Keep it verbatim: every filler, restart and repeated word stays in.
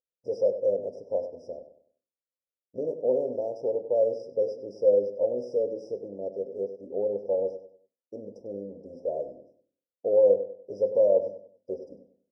just like uh, Mister Carson said. Unit order max order price basically says only show the shipping method if the order falls in between these values or is above fifty.